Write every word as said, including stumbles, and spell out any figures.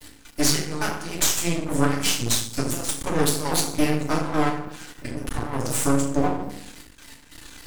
Is it not the exchange of rations that thus put ourselves again unarmed in the power of the firstborn?